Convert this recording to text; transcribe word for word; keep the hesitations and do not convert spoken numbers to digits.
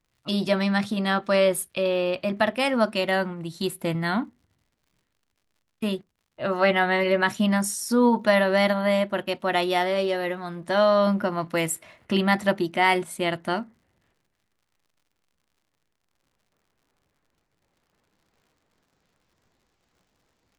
Y yo me imagino, pues, eh, el Parque del Boquerón, dijiste, ¿no? Sí. Bueno, me lo imagino súper verde porque por allá debe llover un montón, como pues clima tropical, ¿cierto?